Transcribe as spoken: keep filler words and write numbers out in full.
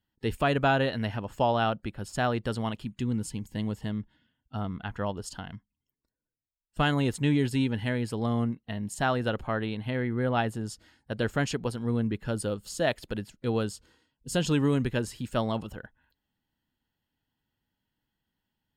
they fight about it and they have a fallout because Sally doesn't want to keep doing the same thing with him um, after all this time. Finally, it's New Year's Eve and Harry's alone and Sally's at a party, and Harry realizes that their friendship wasn't ruined because of sex, but it's, it was essentially ruined because he fell in love with her.